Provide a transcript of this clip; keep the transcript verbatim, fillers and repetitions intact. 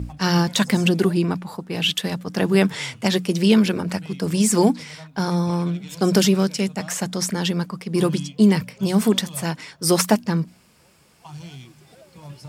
a čakám, že druhý ma pochopia, že čo ja potrebujem. Takže keď viem, že mám takúto výzvu v tomto živote, tak sa to snažím ako keby robiť inak. Neofúčať sa, zostať tam